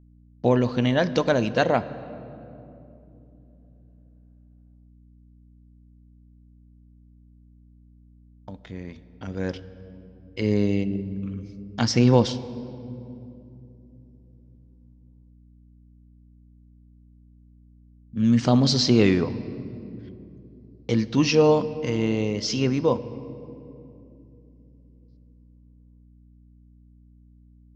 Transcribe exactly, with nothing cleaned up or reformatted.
Por lo general toca la guitarra. Ok, a ver. Eh, ah, seguís vos. Mi famoso sigue vivo. ¿El tuyo eh, sigue vivo?